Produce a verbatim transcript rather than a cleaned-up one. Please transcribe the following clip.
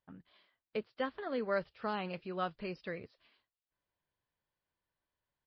It's definitely worth trying if you love pastries.